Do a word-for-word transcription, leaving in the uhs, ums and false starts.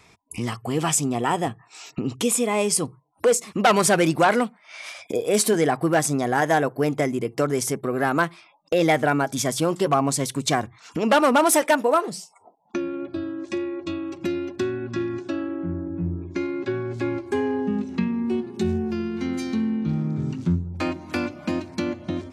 La cueva señalada. ¿Qué será eso? Pues vamos a averiguarlo. Esto de la cueva señalada lo cuenta el director de este programa en la dramatización que vamos a escuchar. Vamos, vamos al campo, vamos.